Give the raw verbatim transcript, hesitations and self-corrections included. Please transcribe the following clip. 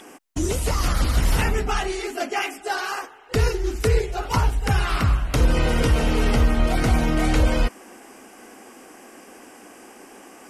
Everybody is a gangster. Till you see the monster.